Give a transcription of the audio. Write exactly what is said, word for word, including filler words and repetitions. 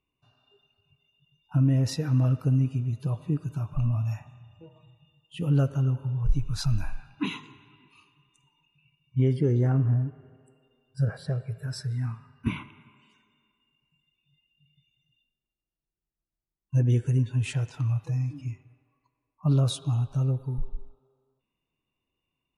हमें ऐसे अमल करने की भी तौफीक अता फरमाना है जो अल्लाह ताला को बहुत ही पसंद है। ये जो अय्याम है ज़ुल्हिज्जा के दस अय्याम, नबी करीम सल्लल्लाहु अलैहि वसल्लम इरशाद फरमाते हैं कि अल्लाह सुब्हानहू व तआला को